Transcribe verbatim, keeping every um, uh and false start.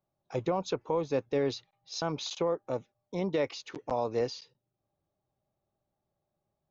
I don't suppose that there's some sort of index to all this?